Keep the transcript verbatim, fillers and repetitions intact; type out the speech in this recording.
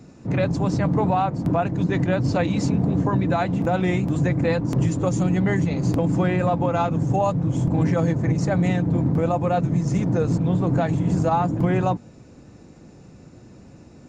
decretos fossem aprovados, para que os decretos saíssem em conformidade da lei dos decretos de situação de emergência. Então foi elaborado fotos com georreferenciamento, foi elaborado visitas nos locais de desastre, foi elaborado